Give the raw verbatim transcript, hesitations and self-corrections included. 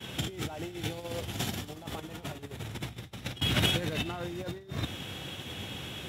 गाड़ी जो मुन्ना पांडे ने खाई है, ये घटना हुई है अभी